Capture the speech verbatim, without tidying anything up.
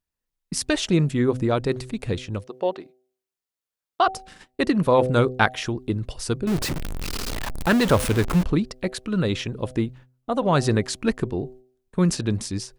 especially in view of the identification of the body. But it involved no actual impossibility, and it offered a complete explanation of the otherwise inexplicable coincidences